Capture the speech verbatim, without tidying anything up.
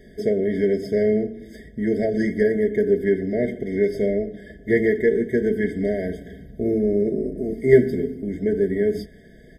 Em geração, e o rally ganha cada vez mais projeção, ganha cada vez mais um, um, entre os madeirenses.